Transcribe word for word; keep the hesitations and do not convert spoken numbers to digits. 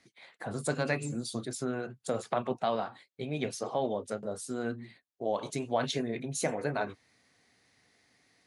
可是这个在直说就是真的是办不到啦，因为有时候我真的是我已经完全没有印象我在哪里